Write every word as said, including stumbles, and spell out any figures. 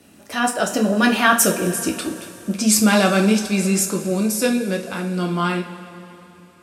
Podcast aus dem Roman-Herzog-Institut. Diesmal aber nicht, wie Sie es gewohnt sind, mit einem normalen